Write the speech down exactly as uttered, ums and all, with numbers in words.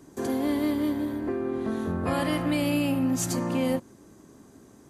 What it means to give